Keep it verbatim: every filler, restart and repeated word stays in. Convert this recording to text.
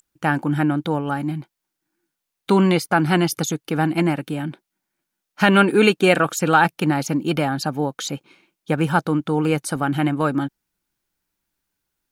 mitään, kun hän on tuollainen. Tunnistan hänestä sykkivän energian. Hän on ylikierroksilla äkkinäisen ideansa vuoksi, ja viha tuntuu lietsovan hänen voimansa.